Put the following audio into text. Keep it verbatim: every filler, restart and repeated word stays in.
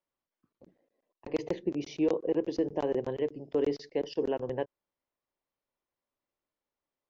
Aquesta expedició és representada de manera pintoresca sobre l'anomenat Camí de Santiago.